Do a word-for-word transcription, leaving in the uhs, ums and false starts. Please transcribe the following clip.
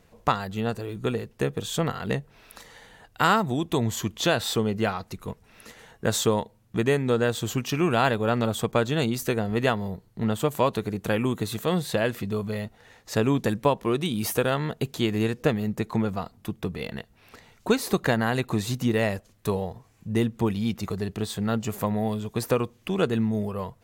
pagina, tra virgolette, personale, ha avuto un successo mediatico. Adesso, vedendo adesso sul cellulare, guardando la sua pagina Instagram, vediamo una sua foto che ritrae lui che si fa un selfie dove saluta il popolo di Instagram e chiede direttamente come va, tutto bene. Questo canale così diretto del politico, del personaggio famoso, questa rottura del muro,